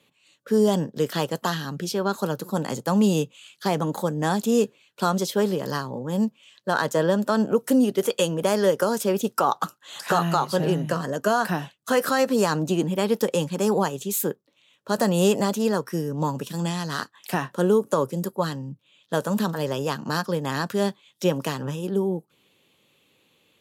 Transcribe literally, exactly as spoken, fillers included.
เพื่อนหรือใครก็ตามพี่เชื่อว่าคนเราทุกคนอาจจะต้องมีใครบางคนเนาะที่พร้อมจะช่วยเหลือเราเพราะฉะนั้นเราอาจจะเริ่มต้นลุกขึ้นยืนด้วยตัวเองไม่ได้เลยก็ใช้วิธีเกาะเกาะเกาะคนอื่นก่อนแล้วก็ค่อยๆพยายามยืนให้ได้ด้วยตัวเองให้ได้ไวที่สุดเพราะตอนนี้หน้าที่เราคือมองไปข้างหน้าละพอลูกโตขึ้นทุกวันเราต้องทำอะไรหลายอย่างมากเลยนะเพื่อเตรียมการไว้ให้ลูก